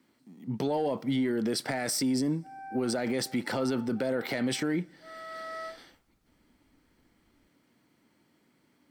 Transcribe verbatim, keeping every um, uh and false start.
blow up year this past season was, I guess, because of the better chemistry.